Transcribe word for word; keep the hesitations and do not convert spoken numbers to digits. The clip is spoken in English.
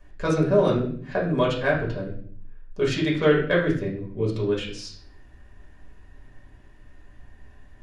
Cousin Helen hadn't much appetite, though she declared everything was delicious.